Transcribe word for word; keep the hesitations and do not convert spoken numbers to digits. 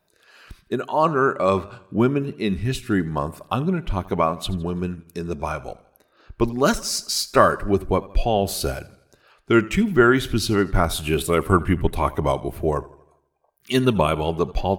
In honor of Women in History Month, I'm going to talk about some women in the Bible. But let's start with what Paul said. There are two very specific passages that I've heard people talk about before in the Bible that Paul